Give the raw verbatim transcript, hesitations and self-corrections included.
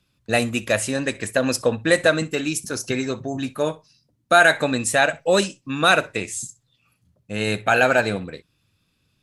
la indicación de que estamos completamente listos, querido público, para comenzar hoy martes. Eh, palabra de hombre.